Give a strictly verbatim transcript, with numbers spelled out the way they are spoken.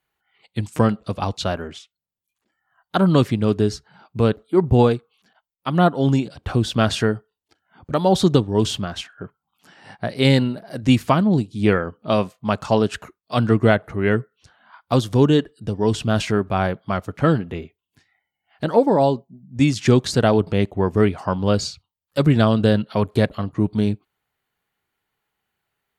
in front of outsiders. I don't know if you know this, but your boy, I'm not only a Toastmaster, but I'm also the roast master. Uh, in the final year of my college undergrad career, I was voted the roast master by my fraternity. And overall, these jokes that I would make were very harmless. Every now and then, I would get on GroupMe